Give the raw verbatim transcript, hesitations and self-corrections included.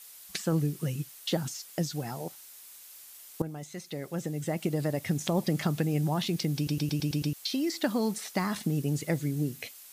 absolutely just as well. When my sister was an executive at a consulting company in Washington, D C, she used to hold staff meetings every week.